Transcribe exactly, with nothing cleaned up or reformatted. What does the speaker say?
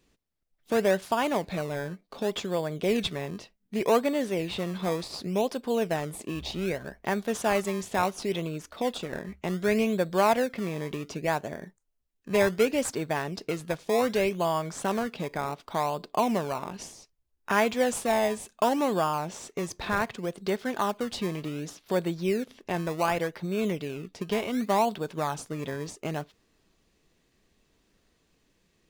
For their final pillar, cultural engagement, the organization hosts multiple events each year, emphasizing South Sudanese culture and bringing the broader community together. Their biggest event is the four-day-long summer kickoff called Omaros. IDRA says Omaros is packed with different opportunities for the youth and the wider community to get involved with R O S leaders in a